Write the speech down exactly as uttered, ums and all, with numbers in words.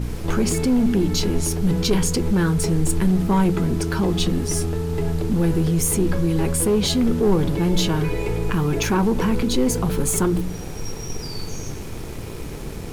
Pristine beaches, majestic mountains, and vibrant cultures. Whether you seek relaxation or adventure, our travel packages offer something